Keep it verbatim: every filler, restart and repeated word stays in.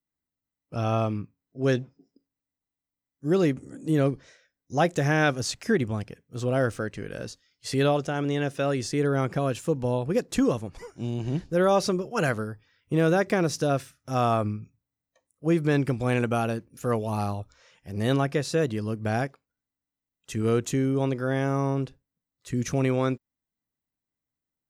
um, would really, you know, like to have a security blanket is what I refer to it as. You see it all the time in the N F L. You see it around college football. We got two of them mm-hmm. that are awesome, but whatever. You know, that kind of stuff, um, we've been complaining about it for a while. And then, like I said, you look back, two oh two on the ground, two twenty-one